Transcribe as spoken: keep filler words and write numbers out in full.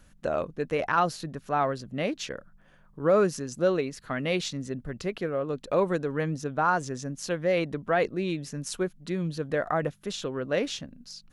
though, that they ousted the flowers of nature. Roses, lilies, carnations in particular looked over the rims of vases and surveyed the bright leaves and swift dooms of their artificial relations.